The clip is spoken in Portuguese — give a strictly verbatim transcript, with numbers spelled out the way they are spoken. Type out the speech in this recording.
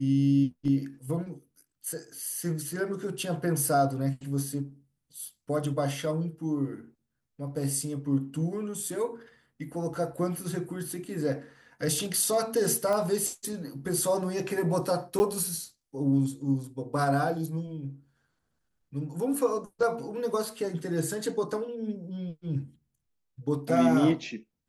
E, e vamos. Você lembra que eu tinha pensado, né? Que você pode baixar um por uma pecinha por turno seu e colocar quantos recursos você quiser. A gente tinha que só testar, ver se o pessoal não ia querer botar todos os, os baralhos num, num- Vamos falar. Um negócio que é interessante é botar um, um- um- Um botar limite.